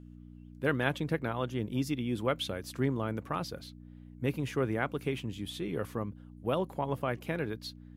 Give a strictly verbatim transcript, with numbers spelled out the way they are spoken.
Their matching technology and easy-to-use websites streamline the process, making sure the applications you see are from well-qualified candidates